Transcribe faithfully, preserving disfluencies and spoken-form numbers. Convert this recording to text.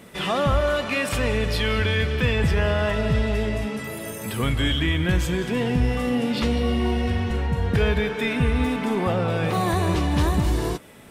धागे से जुड़ते जाए धुंधली नजरें ये करती दुआएं।